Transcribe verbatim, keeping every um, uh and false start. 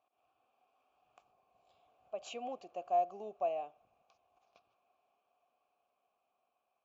почему ты такая глупая